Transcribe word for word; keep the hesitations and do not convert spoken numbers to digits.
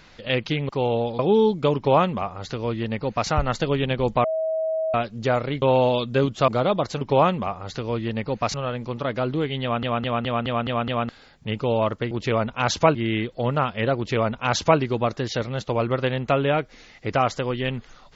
Ekingo dugu gaurkoan, ba, astegoieneko, pasan astegoieneko par... jarriko deutza gara, Bartzelukoan, ba, astegoieneko pasanoraren kontra galdu egine ban, ban, ban, ban, ban, ban, ban, niko arpegi gutxeban aspaldi ona erakutxeban aspaldiko partez Ernesto Valverderen taldeak, eta astegoien